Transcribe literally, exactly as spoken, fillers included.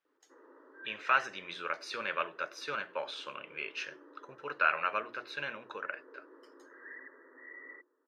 In fase di misurazione e valutazione possono, invece, comportare una valutazione non corretta.